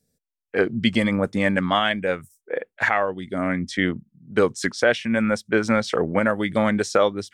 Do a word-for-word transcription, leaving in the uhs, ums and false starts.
uh, beginning with the end in mind of how are we going to build succession in this business, or when are we going to sell this